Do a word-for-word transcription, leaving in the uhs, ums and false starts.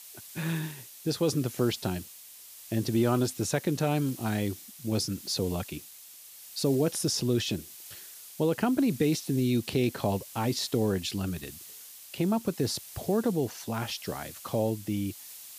This wasn't the first time. And to be honest, the second time, I wasn't so lucky. So what's the solution? Well, a company based in the U K called iStorage Limited came up with this portable flash drive called the